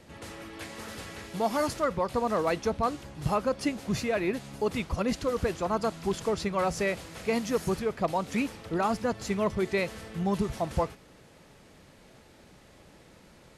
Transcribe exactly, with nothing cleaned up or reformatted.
মহাৰাষ্ট্ৰৰ বৰ্তমানৰ ৰাজ্যপাল ভগত সিং কুশিয়াৰীৰ অতি ঘনিষ্ঠৰূপে জনাজাত পুষ্কৰ সিঙৰ আছে কেন্দ্ৰীয় প্ৰতিৰক্ষা মন্ত্ৰী ৰাজনাথ সিঙৰ সৈতে মধুৰ সম্পৰ্ক।